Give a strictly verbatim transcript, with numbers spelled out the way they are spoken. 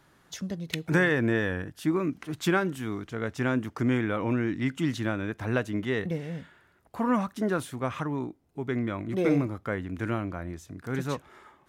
중단이 되고. 네, 네. 지금 지난주 제가 지난주 금요일 날 오늘 일주일 지났는데 달라진 게 네. 코로나 확진자 수가 하루 오백 명, 육백 명 네. 가까이 지금 늘어나는 거 아니겠습니까? 그래서 그렇죠.